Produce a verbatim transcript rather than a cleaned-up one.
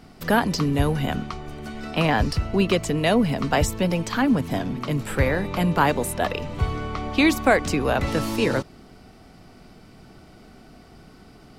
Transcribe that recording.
gotten to know him. And we get to know him by spending time with him in prayer and Bible study. Here's part two of The Fear of